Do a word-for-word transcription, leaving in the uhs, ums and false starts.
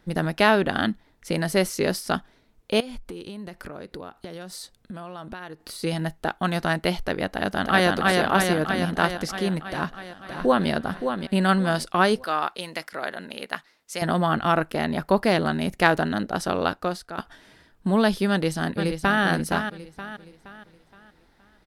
mitä me käydään siinä sessiossa, ehtii integroitua, ja jos me ollaan päädytty siihen, että on jotain tehtäviä tai jotain ajatuksia, asioita, mihin tarvitsisi kiinnittää huomiota, niin on myös aikaa integroida niitä siihen omaan arkeen ja kokeilla niitä käytännön tasolla, koska mulle human design ylipäänsä